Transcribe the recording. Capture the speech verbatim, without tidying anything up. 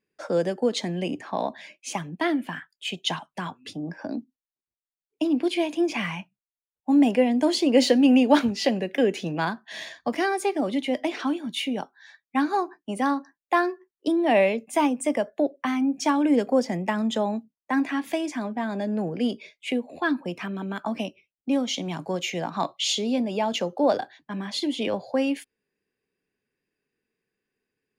和的过程里头，想办法去找到平衡。诶，你不觉得听起来我们每个人都是一个生命力旺盛的个体吗？我看到这个我就觉得诶，好有趣哦。然后你知道，当婴儿在这个不安焦虑的过程当中，当他非常非常的努力去换回他妈妈 OK， 六十秒过去了齁，实验的要求过了，妈妈是不是又恢复